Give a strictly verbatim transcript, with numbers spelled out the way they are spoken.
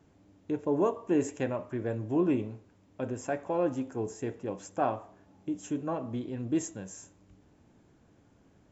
If a workplace cannot prevent bullying or the psychological safety of staff, it should not be in business.